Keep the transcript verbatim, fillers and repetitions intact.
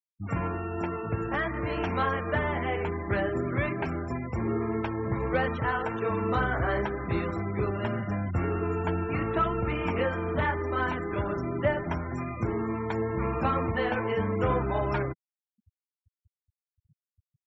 Hand me my bag, Frederick. Stretch out your mind, feels good. Utopia's at my doorstep. Come, there is no more.